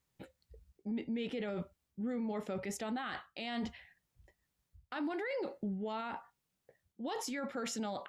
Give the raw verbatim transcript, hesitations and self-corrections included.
m- make it a room more focused on that. And I'm wondering what, what's your personal